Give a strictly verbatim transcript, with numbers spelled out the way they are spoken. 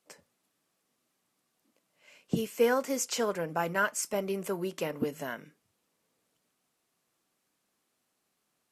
He failed his children by not spending the weekend with them.